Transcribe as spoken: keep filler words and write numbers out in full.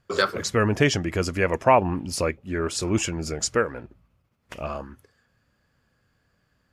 Definitely. Experimentation, because if you have a problem, it's like your solution is an experiment. Um,